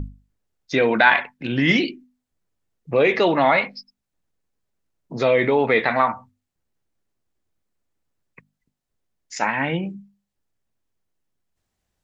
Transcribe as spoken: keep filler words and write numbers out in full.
triều đại Lý với câu nói rời đô về Thăng Long? Sai.